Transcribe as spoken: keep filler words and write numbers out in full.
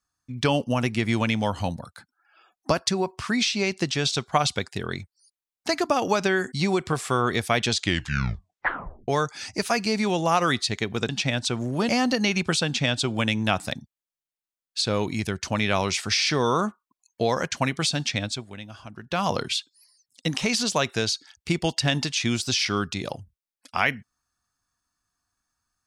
don't want to give you any more homework. But to appreciate the gist of prospect theory, think about whether you would prefer if I just gave you, or if I gave you a lottery ticket with a chance of winning and an eighty percent chance of winning nothing. So either twenty dollars for sure, or a twenty percent chance of winning one hundred dollars. In cases like this, people tend to choose the sure deal. I'd